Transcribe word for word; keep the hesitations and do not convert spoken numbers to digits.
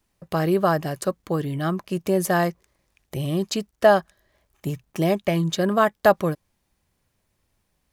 वेपारी वादाचो परिणाम कितें जायत तें चिंत्तां तितलें टॅन्शन वाडटा पळय.